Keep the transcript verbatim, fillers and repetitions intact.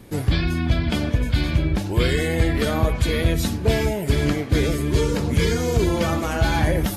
With your kiss, baby, you are my life.